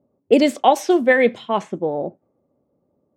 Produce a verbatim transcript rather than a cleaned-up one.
It is also very possible